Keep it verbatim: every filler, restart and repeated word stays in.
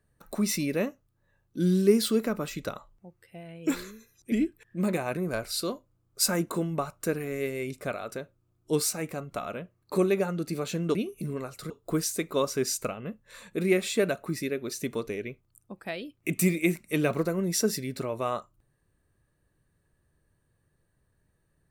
acquisire le sue capacità. Ok. E magari universo sai combattere il karate o sai cantare, collegandoti facendo in un altro queste cose strane riesci ad acquisire questi poteri. Ok. E, ti, e, e la protagonista si ritrova